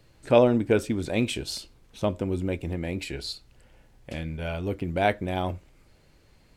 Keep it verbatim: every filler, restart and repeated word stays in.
Coloring because he was anxious. Something was making him anxious. And uh, looking back now,